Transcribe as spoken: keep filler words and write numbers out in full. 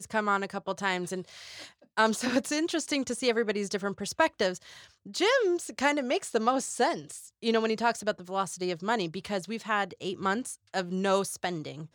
come on a couple times. And um, so it's interesting to see everybody's different perspectives. Jim's kind of makes the most sense, you know, when he talks about the velocity of money, because we've had eight months of no spending.